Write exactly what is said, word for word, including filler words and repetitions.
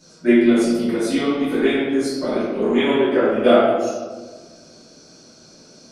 de clasificación diferentes para el torneo de candidatos.